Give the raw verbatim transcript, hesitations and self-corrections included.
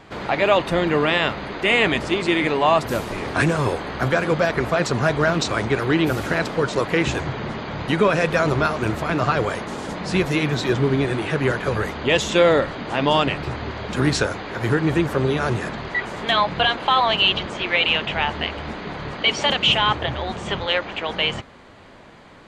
I got all turned around. Damn, it's easy to get lost up here. I know. I've got to go back and find some high ground so I can get a reading on the transport's location. You go ahead down the mountain and find the highway. See if the agency is moving in any heavy artillery. Yes, sir. I'm on it. Teresa, have you heard anything from Leon yet? No, but I'm following agency radio traffic. They've set up shop at an old Civil Air Patrol base